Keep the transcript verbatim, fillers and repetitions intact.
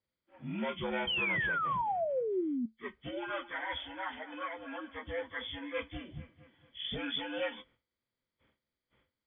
जवाब देना चाहता हूँ कि तूने कहा सुना हमने अब मन के तौर पर सुन ले तू सुन सुन